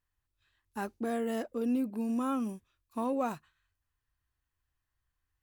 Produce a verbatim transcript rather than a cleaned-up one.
Àpẹẹrẹ onígun márùn-ún kan wà.